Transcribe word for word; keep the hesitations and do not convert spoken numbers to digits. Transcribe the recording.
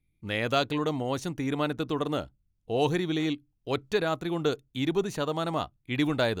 നേതാക്കളുടെ മോശം തീരുമാനത്തെ തുടർന്ന് ഓഹരി വിലയിൽ ഒറ്റ രാത്രികൊണ്ട് ഇരുപത് ശതമാനമാ ഇടിവുണ്ടായത്.